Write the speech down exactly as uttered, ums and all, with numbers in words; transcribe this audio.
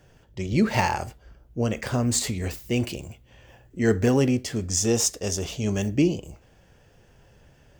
do you have when it comes to your thinking, your ability to exist as a human being?